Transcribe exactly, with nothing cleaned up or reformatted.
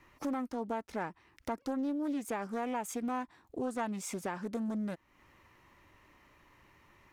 खुनांथाव बाथ्रा डाक्टरनि मुलि जाहोआलासेनो अजानिसो जाहोदोंमोननो।